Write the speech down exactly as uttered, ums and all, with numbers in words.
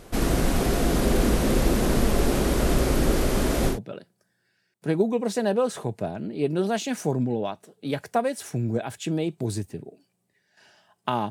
Protože Google prostě nebyl schopen jednoznačně formulovat, jak ta věc funguje a v čem je její pozitivum. A